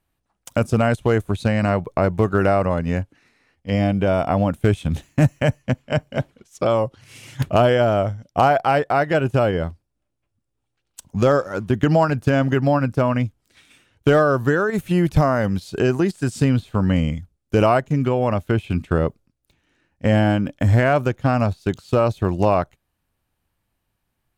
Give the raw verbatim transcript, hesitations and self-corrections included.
That's a nice way for saying I, I boogered out on you, and uh, I went fishing. so I, uh, I, I, I got to tell you, there. The, good morning, Tim. Good morning, Tony. There are very few times, at least it seems for me, that I can go on a fishing trip and have the kind of success or luck